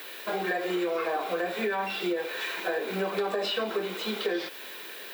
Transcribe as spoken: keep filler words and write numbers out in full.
Vous l'avez, on l'a, on l'a vu, hein, qui est euh, une orientation politique